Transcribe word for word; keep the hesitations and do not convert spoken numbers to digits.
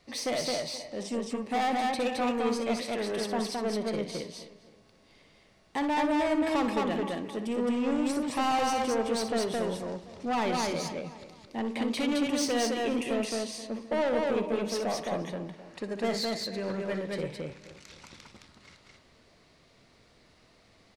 success as you prepare to take on these extra responsibilities. And I remain confident that you will use the powers at your disposal wisely and continue to serve the interests of all the people of Scotland to the best of your ability.